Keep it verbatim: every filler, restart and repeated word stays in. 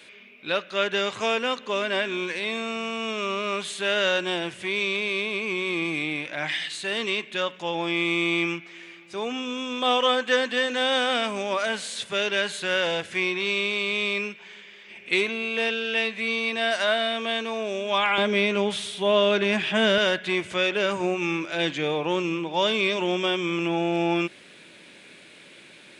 لقد خلقنا الإنسان في أحسن تقويم ثم رددناه أسفل سافلين إلا الذين آمنوا وعملوا الصالحات فلهم أجر غير ممنون.